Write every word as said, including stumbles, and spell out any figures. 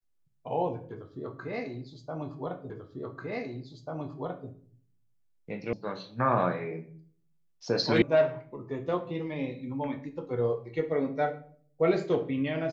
Oh, de pedofilia, ok, eso está muy fuerte. Pedofilia, ok, eso está muy fuerte. Entre otros, no, eh, se subió. Preguntar, porque tengo que irme en un momentito, pero te quiero preguntar, ¿cuál es tu opinión